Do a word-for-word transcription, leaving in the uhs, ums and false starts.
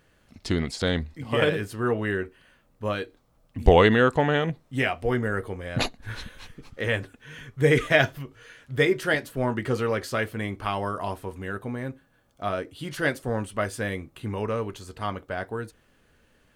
two in the same. Yeah, what? It's real weird. But Boy Miracle Man? Yeah, Boy Miracle Man. And they have they transform because they're like siphoning power off of Miracle Man. Uh, he transforms by saying Kimota, which is atomic backwards.